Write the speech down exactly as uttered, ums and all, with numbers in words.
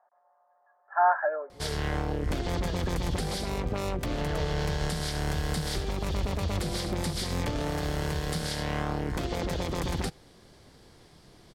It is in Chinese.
他还有一个